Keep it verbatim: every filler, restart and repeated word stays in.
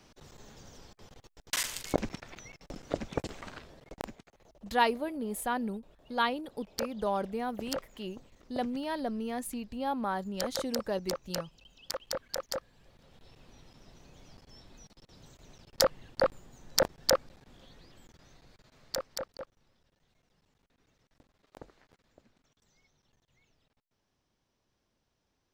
Driver ਨੇ ਸਾਨੂੰ line ਉਤੇ ਦੌੜਦਿਆਂ ਵੇਖ ਕੇ ਲੰਮੀਆਂ ਲੰਮੀਆਂ ਸੀਟੀਆਂ ਮਾਰਨੀਆਂ ਸ਼ੁਰੂ ਕਰ ਦਿੱਤੀਆਂ.